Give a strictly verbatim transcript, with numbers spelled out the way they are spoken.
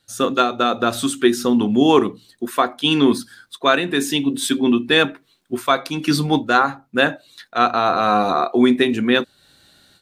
da, da, da suspeição do Moro, o Fachin nos quarenta e cinco do segundo tempo, o Fachin quis mudar, né, a, a, a, o entendimento